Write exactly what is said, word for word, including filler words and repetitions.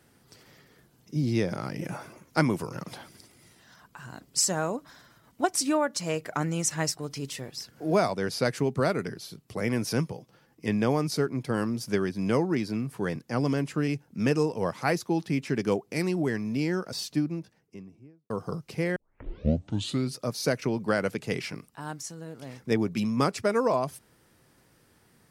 Yeah, yeah. I move around. Uh, so, what's your take on these high school teachers? Well, they're sexual predators, plain and simple. In no uncertain terms, there is no reason for an elementary, middle, or high school teacher to go anywhere near a student in his or her care for purposes of sexual gratification. Absolutely. They would be much better off